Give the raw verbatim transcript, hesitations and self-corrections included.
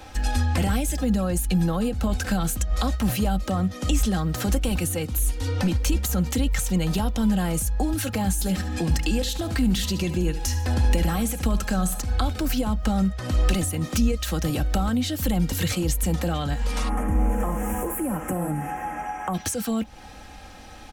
Reist mit uns im neuen Podcast «Ab auf Japan» ins Land der Gegensätze. Mit Tipps und Tricks, wie eine Japanreise unvergesslich und erst noch günstiger wird. Der Reisepodcast «Ab auf Japan», präsentiert von der japanischen Fremdenverkehrszentrale. Ab auf Japan. Ab sofort